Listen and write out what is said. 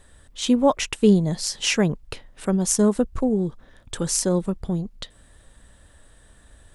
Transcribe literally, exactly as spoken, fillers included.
She watched Venus shrink from a silver pool to a silver point.